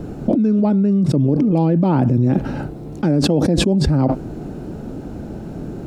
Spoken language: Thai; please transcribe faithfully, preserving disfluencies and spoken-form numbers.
วันหนึ่งวันหนึ่งสมมติร้อยบาทอย่างเงี้ยอาจจะโชว์แค่ช่วงเช้า